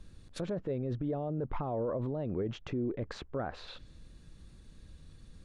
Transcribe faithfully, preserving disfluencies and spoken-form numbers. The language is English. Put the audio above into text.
Such a thing is beyond the power of language to express.